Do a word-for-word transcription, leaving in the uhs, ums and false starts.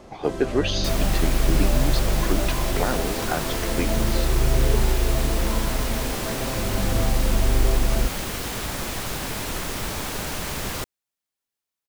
Herbivorous, eating leaves, fruit, flowers, and trees.